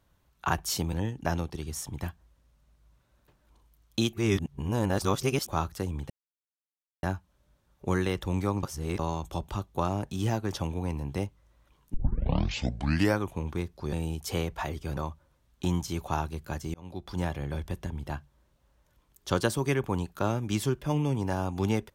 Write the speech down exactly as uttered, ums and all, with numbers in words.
아침을 나눠드리겠습니다. 이회윤은 세계 과학자입니다. 원래 동경대학에서 법학과 이학을 전공했는데 물리학을 공부했고요. 재발견어, 인지과학에까지 연구 분야를 넓혔답니다. 저자 소개를 보니까 미술평론이나 문예